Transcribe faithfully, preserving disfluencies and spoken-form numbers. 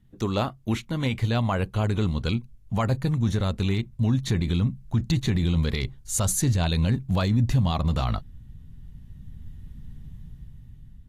ത്തുള്ള ഉഷ്ണമേഖലാ മഴക്കാടുകൾ മുതൽ വടക്കൻ ഗുജറാത്തിലെ മുൾച്ചെടികളും കുറ്റിച്ചെടികളും വരെ സസ്യജാലങ്ങൾ വൈവിധ്യമാർന്നതാണ്.